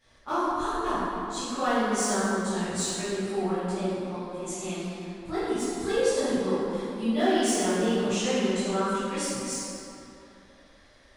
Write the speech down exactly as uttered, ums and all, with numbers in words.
Oh, Papa, she cried in a startled tone, springing forward and taking hold of his hand. Please, please don't look. You know you said I need not show you until after Christmas.